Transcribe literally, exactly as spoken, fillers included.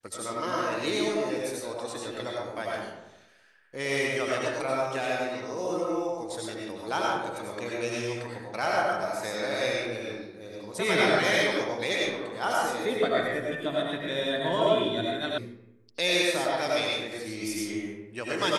personas más, el hijo y ese otro señor que lo acompaña. Eh, yo había comprado ya el inodoro con cemento blanco, que fue lo que él me dijo que comprara para hacer el, el, el, ¿cómo se llama? El arreglo, como ve, lo que hace. Sí, para que estéticamente quede mejor y al final... Exactamente, sí, sí. Yo me imagino